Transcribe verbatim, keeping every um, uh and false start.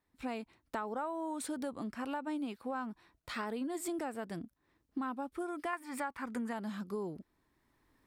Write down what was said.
फ्राय दावराव सोदोब ओंखारलाबायनायखौ आं थारैनो जिंगा जादों। माबाफोर गाज्रि जाथारदों जानो हागौ।